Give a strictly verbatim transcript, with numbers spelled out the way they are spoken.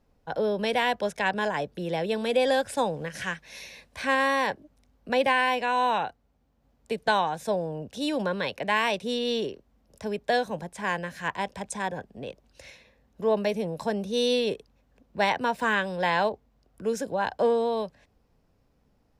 เออไม่ได้โปสการ์ดมาหลายปีแล้วยังไม่ได้เลิกส่งนะคะถ้าไม่ได้ก็ติดต่อส่งที่อยู่มาใหม่ก็ได้ที่ Twitter ของพัชชานะคะ แอท พัชชา ดอท เน็ต รวมไปถึงคนที่แวะมาฟังแล้วรู้สึกว่าเออ